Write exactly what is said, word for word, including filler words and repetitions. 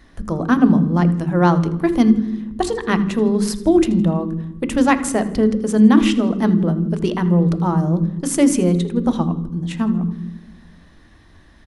animal like the heraldic griffin, but an actual sporting dog, which was accepted as a national emblem of the Emerald Isle, associated with the harp and the shamrock.